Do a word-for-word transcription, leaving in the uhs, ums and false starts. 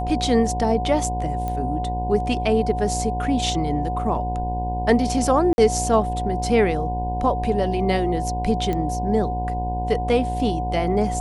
Pigeons digest their food with the aid of a secretion in the crop, and it is on this soft material, popularly known as pigeon's milk, that they feed their nest